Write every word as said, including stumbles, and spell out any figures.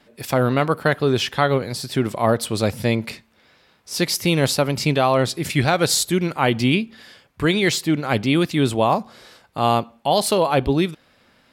If I remember correctly, the Chicago Institute of Arts was, I think, sixteen dollars or seventeen dollars. If you have a student I D, bring your student I D with you as well. Uh, also, I believe